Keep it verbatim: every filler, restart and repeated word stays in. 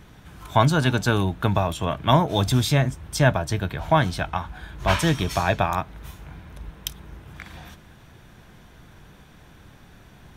黄色这个就更不好说了。然后我就现现在把这个给换一下啊，把这个给拔一拔。